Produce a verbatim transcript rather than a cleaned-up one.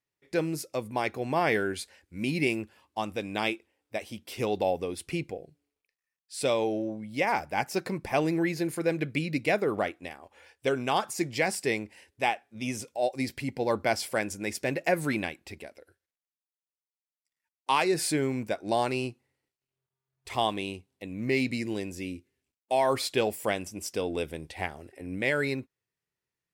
victims of Michael Myers meeting on the night that he killed all those people. So yeah, that's a compelling reason for them to be together right now. They're not suggesting that these all these people are best friends and they spend every night together. I assume that Lonnie, Tommy, and maybe Lindsay are still friends and still live in town. And Marion